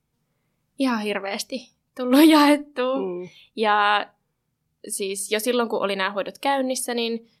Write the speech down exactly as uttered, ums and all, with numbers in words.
ihan hirveästi tullut jaettua. Mm. Ja siis jo silloin, kun oli nämä hoidot käynnissä, niin